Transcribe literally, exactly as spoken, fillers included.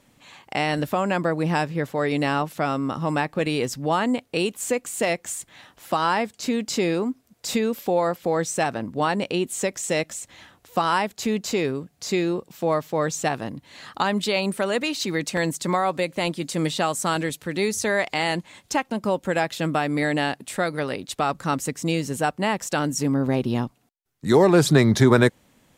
And the phone number we have here for you now from Home Equity is one eight six six, five two two, two four four seven. one eight six six, five two two, two four four seven. I'm Jane Ferlibby. She returns tomorrow. Big thank you to Michelle Saunders, producer, and technical production by Myrna Trogerlich. Bob Comsick's News is up next on Zoomer Radio. You're listening to an